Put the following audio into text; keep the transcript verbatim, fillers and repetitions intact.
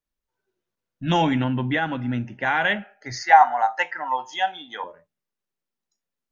Noi non dobbiamo dimenticare che siamo la tecnologia migliore.